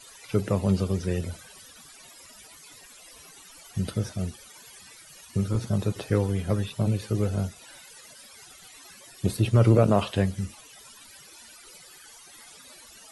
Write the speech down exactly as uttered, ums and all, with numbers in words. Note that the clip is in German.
stirbt auch unsere Seele. Interessant. Interessante Theorie, habe ich noch nicht so gehört. Müsste ich mal drüber nachdenken.